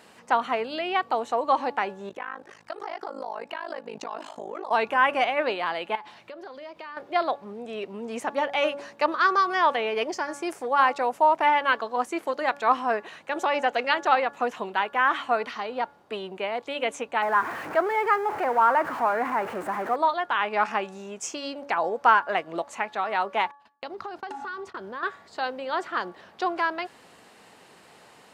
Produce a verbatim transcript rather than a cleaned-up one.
就係呢一度數過去第二間，咁係一個內街裏邊再好內街嘅 area 嚟嘅。咁就呢一間一六五二五二十一 A。咁啱啱咧，我哋嘅影相師傅啊，做 floor plan 啊，個個師傅都入咗去，咁所以就陣間再入去同大家去睇入邊嘅一啲嘅設計啦。咁呢一間屋嘅話咧，佢係其實係個 lot 咧，大約係二千九百零六尺左右嘅。咁佢分三層啦，上邊嗰層中間拎。